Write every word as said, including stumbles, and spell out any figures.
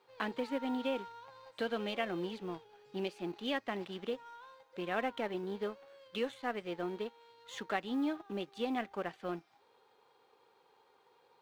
Antes de venir él, todo me era lo mismo y me sentía tan libre, pero ahora que ha venido, Dios sabe de dónde, su cariño me llena el corazón.